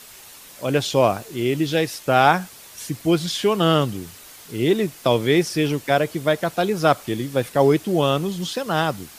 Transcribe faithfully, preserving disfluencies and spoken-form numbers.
olha só, ele já está se posicionando. Ele talvez seja o cara que vai catalisar, porque ele vai ficar oito anos no Senado.